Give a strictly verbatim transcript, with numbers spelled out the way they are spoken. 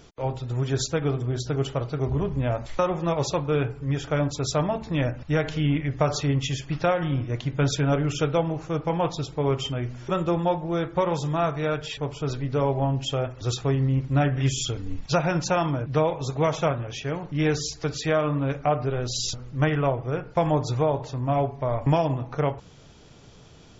od dwudziestego do dwudziestego czwartego grudnia zarówno osoby mieszkające samotnie, jak i pacjenci szpitali, jak i pensjonariusze domów pomocy społecznej będą mogły porozmawiać poprzez wideołącze ze swoimi najbliższymi. Zachęcamy do zgłaszania się. Jest specjalny adres mailowy pomoc w o d małpa mon kropka